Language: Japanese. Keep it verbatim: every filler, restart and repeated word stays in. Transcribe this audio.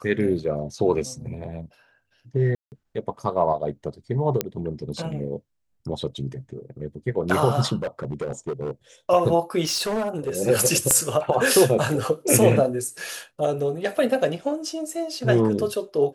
ペルージャ、そうですね。で、やっぱ香川が行った時もドルトムントの試合はい。を、もうしょっちゅう見てて、やっぱ結構日本人あばっか見てますけど、あ、あ、僕一緒なんですよ、実は。あ、そうなんですか。あの、そうなんです。あの、やっぱりなんか日本人選手が行くとうん。ちょっと